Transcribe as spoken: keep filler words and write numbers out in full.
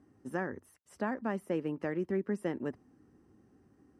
Desserts. Start by saving thirty-three percent with